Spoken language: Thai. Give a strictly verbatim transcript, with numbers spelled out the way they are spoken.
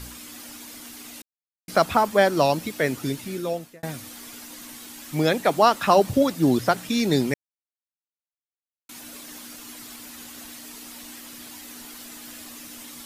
สภาพแวดล้อมที่เป็นพื้นที่โล่งแจ้งเหมือนกับว่าเขาพูดอยู่สักที่หนึ่ง